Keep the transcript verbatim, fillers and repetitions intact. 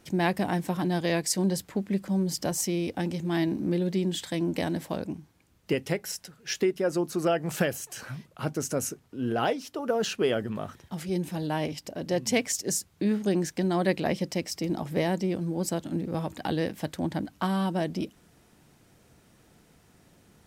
Ich merke einfach an der Reaktion des Publikums, dass sie eigentlich meinen Melodiensträngen gerne folgen. Der Text steht ja sozusagen fest. Hat es das leicht oder schwer gemacht? Auf jeden Fall leicht. Der Text ist übrigens genau der gleiche Text, den auch Verdi und Mozart und überhaupt alle vertont haben. Aber die